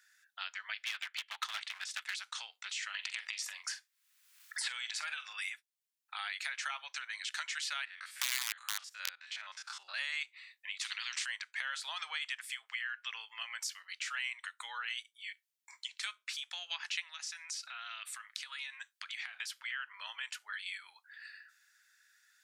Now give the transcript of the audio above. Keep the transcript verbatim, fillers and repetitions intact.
Uh, there might be other people collecting this stuff. There's a cult that's trying to get these things. So you decided to leave. Uh, you kind of traveled through the English countryside. You took a ferry across the, the channel to Calais. And you took another train to Paris. Along the way, you did a few weird little moments where we trained Grigori. You you took people watching lessons uh, from Killian, but you had this weird moment where you